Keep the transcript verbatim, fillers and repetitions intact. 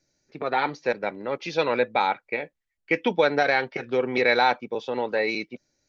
tipo ad Amsterdam, no? Ci sono le barche che tu puoi andare anche a dormire là, tipo sono dei tipo